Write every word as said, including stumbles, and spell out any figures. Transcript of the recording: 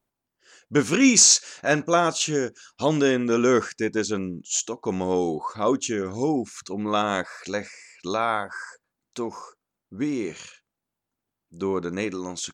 Bevries en plaats je handen in de lucht. Dit is een stok omhoog. Houd je hoofd omlaag. Leg laag, toch weer door de Nederlandse